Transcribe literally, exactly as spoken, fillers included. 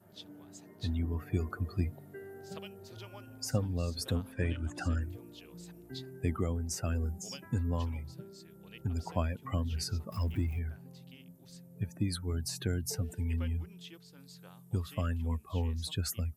and you will feel complete. Some loves don't fade with time. They grow in silence, in longing, in the quiet promise of I'll be here. If these words stirred something in you, you'll find more poems just like